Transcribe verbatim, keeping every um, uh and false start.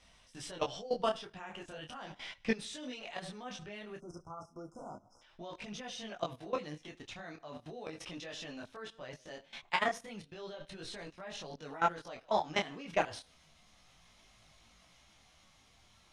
to send a whole bunch of packets at a time, consuming as much bandwidth as it possibly can. Well, congestion avoidance, get the term, avoids congestion in the first place, that as things build up to a certain threshold, the router's like, oh man, we've got to